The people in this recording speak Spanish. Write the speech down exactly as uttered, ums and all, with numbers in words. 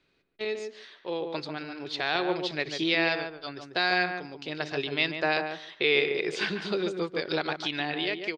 o consumen mucha agua, mucha energía, dónde están, como quién las alimenta, eh, son todos estos, la maquinaria que